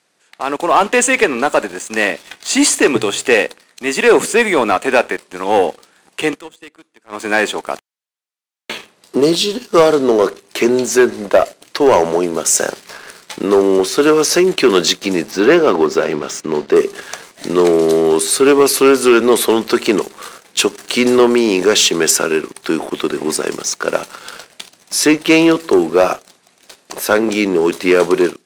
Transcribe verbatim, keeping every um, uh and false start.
あの、この安定政権の中でですね、システムとしてねじれを防ぐような手立てっていうのを検討していくっていう可能性ないでしょうか。ねじれがあるのが健全だとは思いません。のそれは選挙の時期にずれがございますので、のそれはそれぞれのその時の直近の民意が示されるということでございますから、政権与党が参議院において敗れる